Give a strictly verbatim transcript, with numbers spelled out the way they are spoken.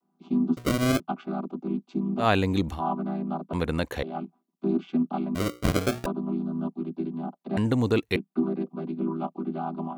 ഹിന്ദുസ്ഥാനിയിൽ അക്ഷരാർത്ഥത്തിൽ ചിന്ത അല്ലെങ്കിൽ ഭാവന എന്നർത്ഥം വരുന്ന ഖയാൽ പേർഷ്യൻ അല്ലെങ്കിൽ പദങ്ങളിൽ നിന്ന് ഉരുത്തിരിഞ്ഞ രണ്ട് മുതൽ എട്ട് വരെ വരികളുള്ള ഒരു രാഗമാണ്.